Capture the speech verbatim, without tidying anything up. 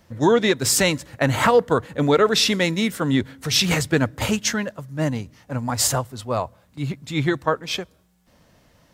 worthy of the saints, and help her in whatever she may need from you, for she has been a patron of many and of myself as well. Do you, do you hear partnership?